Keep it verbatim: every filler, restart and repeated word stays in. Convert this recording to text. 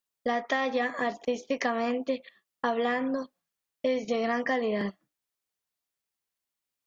La talla, artísticamente hablando, es de gran calidad.